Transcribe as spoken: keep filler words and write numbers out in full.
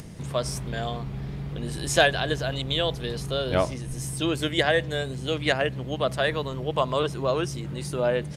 fast mehr. Und es ist halt alles animiert, weißt du? Ja. Das ist so, so wie halt eine, so wie halt ein Roboter Tiger oder ein Roboter Maus aussieht. Nicht so halt